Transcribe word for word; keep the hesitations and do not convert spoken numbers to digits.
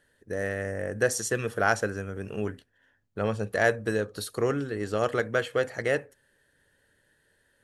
ده ده السم في العسل زي ما بنقول. لو مثلا انت قاعد بت- بتسكرول، يظهر لك بقى شوية حاجات.